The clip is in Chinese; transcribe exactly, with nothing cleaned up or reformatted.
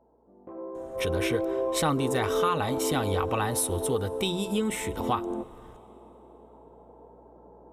指的是上帝在哈兰向亚伯兰所做的第一应许的话。